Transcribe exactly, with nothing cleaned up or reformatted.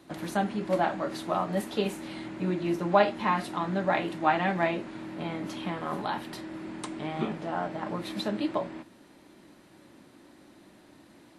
For some people that works well. In this case, you would use the white patch on the right, white on right, and tan on left. And uh, that works for some people.